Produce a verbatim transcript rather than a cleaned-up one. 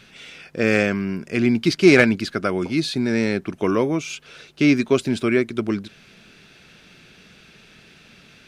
Ε, ελληνικής και ιρανικής καταγωγής, είναι τουρκολόγος και ειδικός στην ιστορία και το πολιτισμό.